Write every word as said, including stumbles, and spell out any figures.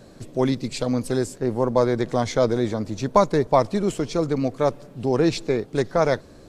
politic și am înțeles că e vorba de declanșarea de legi anticipate. Partidul Social Democrat dorește plecarea